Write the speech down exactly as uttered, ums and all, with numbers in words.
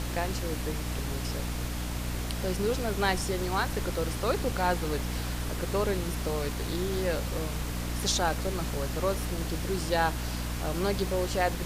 заканчивать доигрывание все. То есть нужно знать все нюансы, которые стоит указывать, а которые не стоит. И э, в США кто находится, родственники, друзья, э, многие получают